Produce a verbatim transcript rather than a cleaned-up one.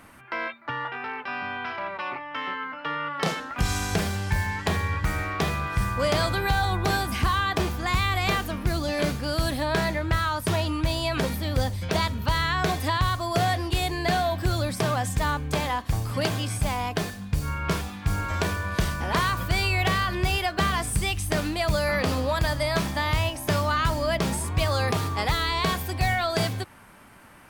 Well, the road was hot and flat as a ruler, a good hundred miles between me and Missoula. That vinyl top wasn't getting no cooler, so I stopped at a quickie sack. I figured I'd need about a six of Miller and one of them things so I wouldn't spill her. And I asked the girl if the